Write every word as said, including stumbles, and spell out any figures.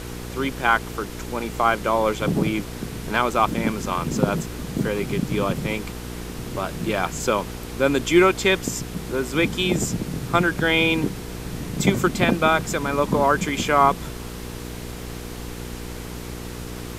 three pack for twenty-five dollars, I believe, and that was off Amazon, so that's a fairly good deal, I think. But yeah, so then the Judo Tips, the Zwickeys, one hundred grain, two for ten bucks at my local archery shop.